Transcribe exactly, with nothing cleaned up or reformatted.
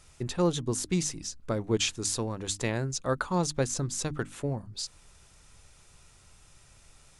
Intelligible species, by which the soul understands, are caused by some separate forms.